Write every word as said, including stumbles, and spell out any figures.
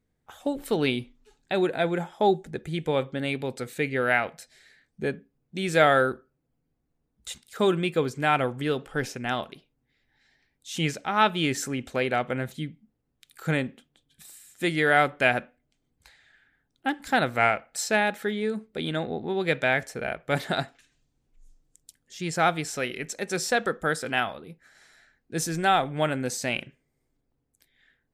hopefully, I would I would hope that people have been able to figure out that these are, Code Miko is not a real personality. She's obviously played up, and if you couldn't figure out that, I'm kind of uh, sad for you, but you know, we'll, we'll get back to that. But uh, she's obviously, it's it's a separate personality. This is not one and the same.